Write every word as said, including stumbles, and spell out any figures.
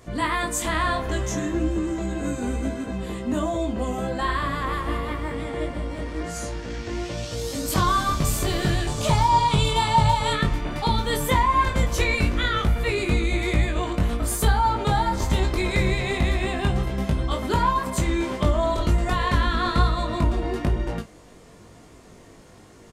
Let's have the truth, no more lies. Intoxicated, all this energy I feel, of so much to give, of love to all around.